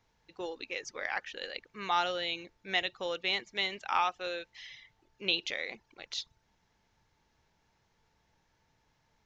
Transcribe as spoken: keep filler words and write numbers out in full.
cool because we're actually like modeling medical advancements off of nature, which